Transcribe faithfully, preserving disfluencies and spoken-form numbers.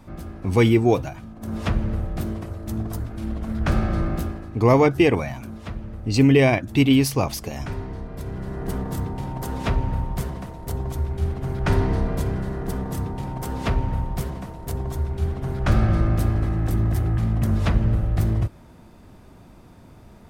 Воевода. Глава первая. Земля Переяславская.